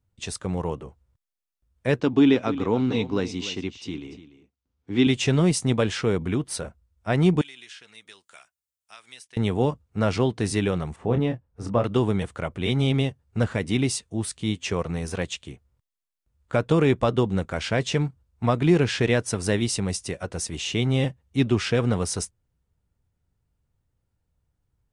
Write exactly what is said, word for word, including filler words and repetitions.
человеческому роду. Это были огромные глазища рептилии. Величиной с небольшое блюдце, они были лишены белка, а вместо него на желто-зеленом фоне с бордовыми вкраплениями находились узкие черные зрачки, которые, подобно кошачьим, могли расширяться в зависимости от освещения и душевного состояния.